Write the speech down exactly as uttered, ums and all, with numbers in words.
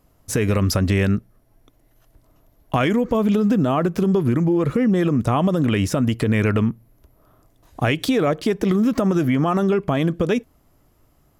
சேகரம் சஞ்சயன். ஐரோப்பாவிலிருந்து நாடு திரும்ப விரும்புவர்கள் மேலும் தாமதங்களை சந்திக்க நேரிடும். ஐக்கிய ராச்சியத்திலிருந்து தமது விமானங்கள் பயணிப்பதை